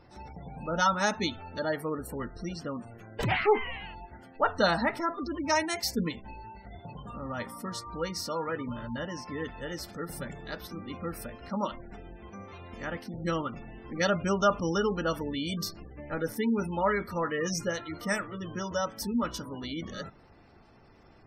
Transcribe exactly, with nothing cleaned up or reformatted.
But I'm happy that I voted for it. Please don't. Whew. What the heck happened to the guy next to me? Alright, first place already, man. That is good. That is perfect. Absolutely perfect. Come on. We gotta keep going. We gotta build up a little bit of a lead. Now, the thing with Mario Kart is that you can't really build up too much of a lead.